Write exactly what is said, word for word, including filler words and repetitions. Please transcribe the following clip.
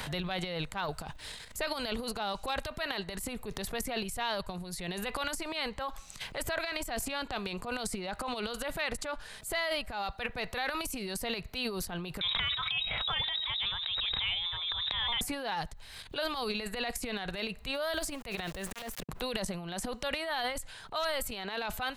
del Valle del Cauca. Según el Juzgado Cuarto Penal del Circuito Especializado con funciones de conocimiento, esta organización, también conocida como los de Fercho, se dedicaba a perpetrar homicidios selectivos al micro ciudad. Los móviles del accionar delictivo de los integrantes de la estructura, según las autoridades, obedecían al afán